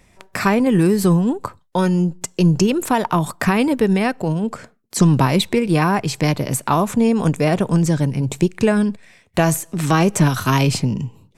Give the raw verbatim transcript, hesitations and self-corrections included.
keine Lösung und in dem Fall auch keine Bemerkung, zum Beispiel, ja, ich werde es aufnehmen und werde unseren Entwicklern das weiterreichen.